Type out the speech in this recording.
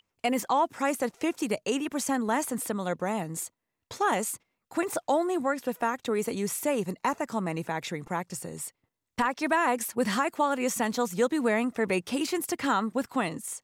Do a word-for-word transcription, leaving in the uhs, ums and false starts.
And is all priced at fifty to eighty percent less than similar brands. Plus, Quince only works with factories that use safe and ethical manufacturing practices. Pack your bags with high-quality essentials you'll be wearing for vacations to come with Quince.